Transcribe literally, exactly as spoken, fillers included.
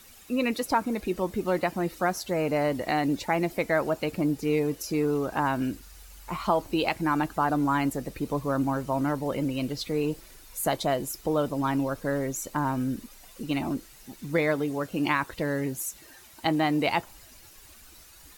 you know, just talking to people, people are definitely frustrated and trying to figure out what they can do to um, help the economic bottom lines of the people who are more vulnerable in the industry, such as below the line workers, um, you know, rarely working actors, and then the